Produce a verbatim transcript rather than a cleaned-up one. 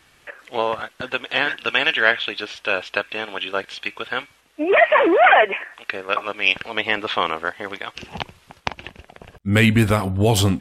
Well, the the manager actually just uh, stepped in. Would you like to speak with him? Yes, I would. Okay, let, let me let me hand the phone over. Here we go. Maybe that wasn't